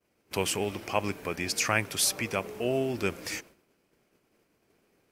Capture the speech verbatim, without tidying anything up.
Also, all the public bodies trying to speed up all the